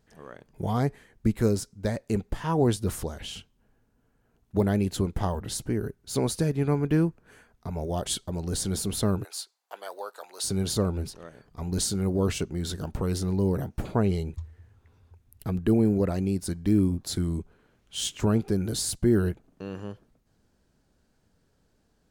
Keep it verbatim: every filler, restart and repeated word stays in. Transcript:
All right. Why? Because that empowers the flesh when I need to empower the spirit. So instead, you know what I'm going to do? I'm going to watch, I'm going to listen to some sermons. I'm at work, I'm listening to sermons. Right. I'm listening to worship music. I'm praising the Lord. I'm praying. I'm doing what I need to do to strengthen the spirit. Mm-hmm.